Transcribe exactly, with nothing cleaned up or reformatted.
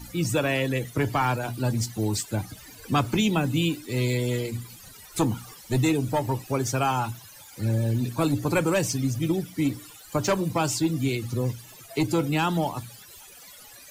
Israele prepara la risposta. Ma prima di eh, insomma, vedere un po' quale sarà, eh, quali potrebbero essere gli sviluppi, facciamo un passo indietro e torniamo a